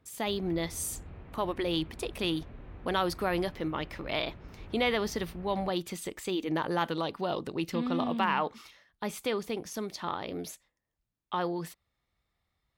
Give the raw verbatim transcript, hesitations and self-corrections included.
sameness, probably, particularly when I was growing up in my career. You know, there was sort of one way to succeed in that ladder-like world that we talk mm. a lot about. I still think sometimes I will th-